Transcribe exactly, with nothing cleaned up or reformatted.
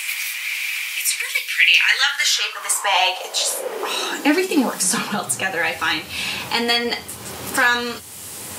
It's really pretty. I love the shape of this bag. It's just, oh, everything works so well together, I find. And then from